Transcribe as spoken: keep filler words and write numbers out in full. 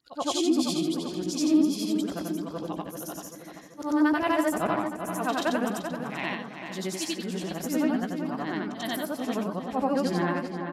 To naprawdę że ci, którzy pracują nad tym kodem, często tworzą go po godzinach.